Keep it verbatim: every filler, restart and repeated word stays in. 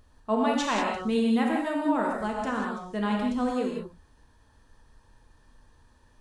Oh, my child, may you never know more of Black Donald than I can tell you.